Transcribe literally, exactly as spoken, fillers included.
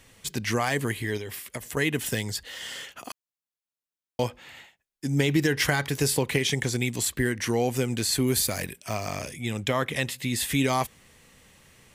the driver here. They're f- afraid of things. Uh, maybe they're trapped at this location because an evil spirit drove them to suicide. Uh, you know, dark entities feed off